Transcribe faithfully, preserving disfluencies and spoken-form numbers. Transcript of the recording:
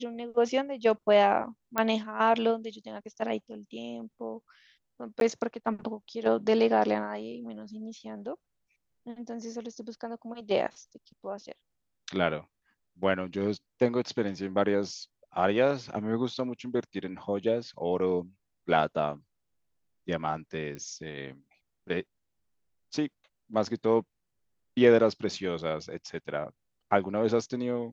un negocio donde yo pueda manejarlo, donde yo tenga que estar ahí todo el tiempo, pues porque tampoco quiero delegarle a nadie, y menos iniciando. Entonces solo estoy buscando como ideas de qué puedo hacer. Claro. Bueno, yo tengo experiencia en varias áreas. A mí me gusta mucho invertir en joyas, oro, plata, diamantes, eh, pre- sí, más que todo piedras preciosas, etcétera. ¿Alguna vez has tenido